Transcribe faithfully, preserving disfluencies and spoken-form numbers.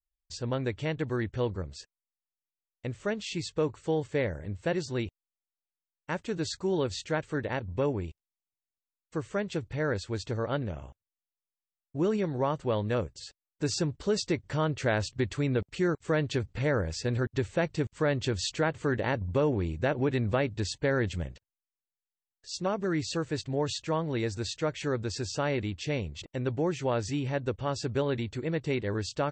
among the Canterbury Pilgrims, and French she spoke full fair and Fedisly. After the school of Stratford at Bowie, for French of Paris was to her unknown. William Rothwell notes, "The simplistic contrast between the pure French of Paris and her defective French of Stratford at Bowie that would invite disparagement." Snobbery surfaced more strongly as the structure of the society changed, and the bourgeoisie had the possibility to imitate aristocracy.